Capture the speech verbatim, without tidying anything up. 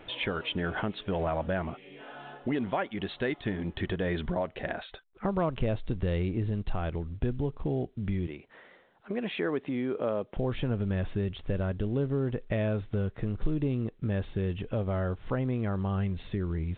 Church near Huntsville, Alabama. We invite you to stay tuned to today's broadcast. Our broadcast today is entitled Biblical Beauty. I'm going to share with you a portion of a message that I delivered as the concluding message of our Framing Our Minds series